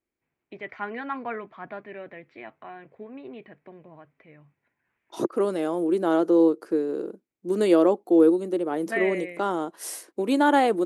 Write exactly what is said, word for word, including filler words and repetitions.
이제 당연한 걸로 받아들여야 될지 약간 고민이 됐던 것 같아요. 아 그러네요. 우리나라도 그 문을 열었고 외국인들이 많이 네. 들어오니까 우리나라의 문